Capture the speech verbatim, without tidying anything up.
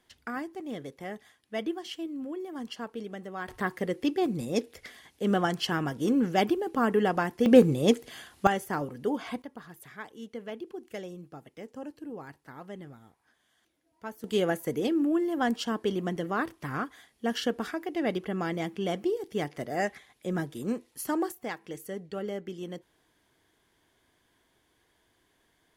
ආයතනය වෙත වැඩි වශයෙන් මූල්‍ය වංචා පිළිබඳ වාර්තා කර තිබෙන්නේත් එම වංචා මගින් වැඩිම පාඩු ලබා තිබෙන්නේත් වයස අවුරුදු හැට පහ සහ ඊට වැඩි පුද්ගලයින් බවට තොරතුරු වාර්තා වනවා. පසුගිය වසරේ මූල්‍ය වංචා පිළිබඳ වාර්තා ලක්ෂ පහකට වැඩි ප්‍රමාණයක් ලැබී ඇති අතර එමගින් සමස්තයක් ලෙස ඩොලර් බිලියන